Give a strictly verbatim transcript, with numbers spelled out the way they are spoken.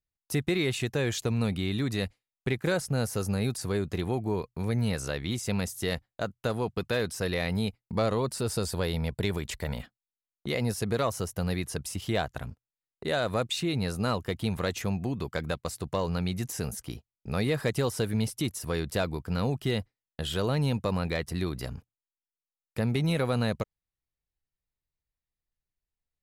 Теперь я считаю, что многие люди прекрасно осознают свою тревогу вне зависимости от того, пытаются ли они бороться со своими привычками. Я не собирался становиться психиатром. Я вообще не знал, каким врачом буду, когда поступал на медицинский. Но я хотел совместить свою тягу к науке с желанием помогать людям. Комбинированная